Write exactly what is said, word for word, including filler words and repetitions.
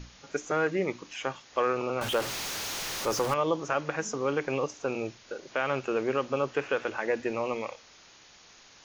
هتستنديني كنتش هختار ان انا هشتغل. فسبحان الله ساعات بحس بقول لك ان قصه ان فعلا تدابير ربنا بتفرق في الحاجات دي، ان هو انا